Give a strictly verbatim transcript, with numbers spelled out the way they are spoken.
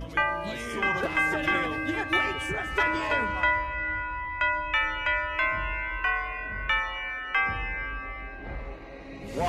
I saw the kill. You, we trust in you.